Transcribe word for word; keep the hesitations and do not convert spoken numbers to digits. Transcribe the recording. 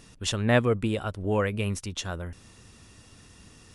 We shall never be at war against each other.